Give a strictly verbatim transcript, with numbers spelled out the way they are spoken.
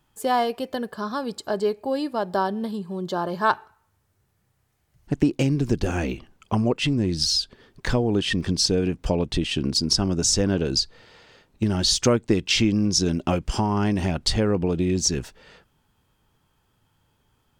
ਦੱਸਿਆ ਹੈ ਕਿ ਤਨਖਾਹਾਂ ਵਿੱਚ ਅਜੇ ਕੋਈ ਵਾਧਾ ਨਹੀਂ ਹੋਣ ਜਾ ਰਿਹਾ। At the end of the day, I'm watching these coalition Conservative politicians and some of the senators, you know, stroke their chins and opine how terrible it is if